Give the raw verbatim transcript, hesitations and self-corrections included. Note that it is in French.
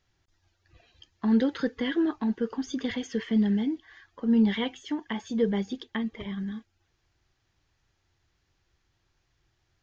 En d'autres termes, on peut considérer ce phénomène comme une réaction acido-basique interne.